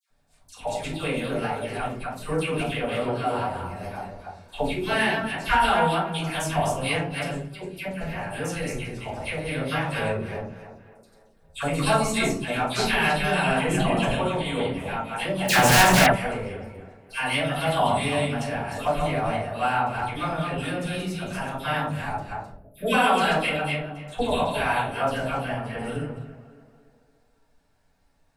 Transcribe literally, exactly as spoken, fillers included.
ของชีวิตตัวเองเยอะอะไรนะครับกับธุรกิจที่เกี่ยวกับโลกออนไลน์นะครับผมคิดว่าถ้าเรามีการสอนตรงนี้ในการยุ่งแก้ปัญหาเรื่องเศรษฐกิจของประเทศเยอะมากเลยส่วนข้อที่สิบนะครับวิชาที่เราเรียนสอนจากโคตรประโยชน์นะครับเรื่องของการสร้างแบรนด์อันนี้มันก็สอนที่มาจากข้อที่เดียวว่าผมคิดว่ามันเป็นเรื่องที่สำคัญมากนะครับเพราะว่าเราจะเป็นผู้ประกอบการเราจะทำงานในเรื่อง